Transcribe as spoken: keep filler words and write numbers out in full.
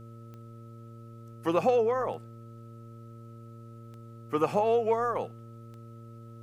For the whole world. For the whole world.